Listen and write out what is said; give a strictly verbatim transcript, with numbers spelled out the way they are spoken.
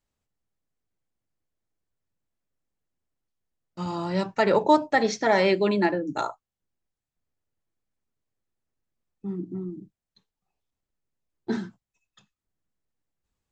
ああ、やっぱり怒ったりしたら英語になるんだ。うんうん。